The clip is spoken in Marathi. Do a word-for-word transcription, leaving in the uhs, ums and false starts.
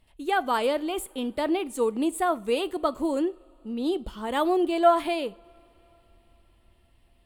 या वायरलेस इंटरनेट जोडणीचा वेग बघून मी भारावून गेलो आहे.